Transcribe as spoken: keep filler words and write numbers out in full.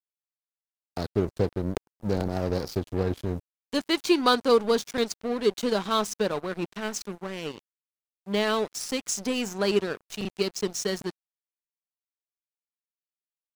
I could have taken Dan out of that situation. The fifteen-month-old was transported to the hospital where he passed away. Now, six days later, Chief Gibson says the